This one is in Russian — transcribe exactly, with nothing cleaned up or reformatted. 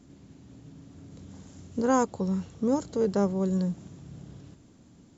дракула мертвый довольный